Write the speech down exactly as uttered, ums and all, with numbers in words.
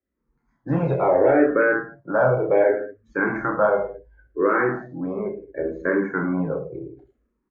These are right back, left back, centre back, right wing, and centre midfield.